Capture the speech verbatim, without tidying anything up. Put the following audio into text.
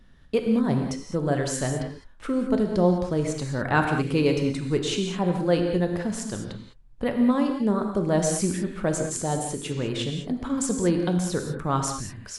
It might, the letter said, prove but a dull place to her after the gaiety to which she had of late been accustomed, but it might not the less suit her present sad situation and possibly uncertain prospects.